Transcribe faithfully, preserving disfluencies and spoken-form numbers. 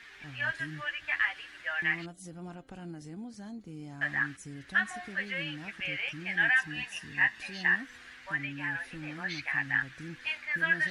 anaty zay efa maraparana zay moa zany dia mijery trano sika hoe inafy dia dinana tsy maintsy atrehana amin'ny fiainana fanambadiana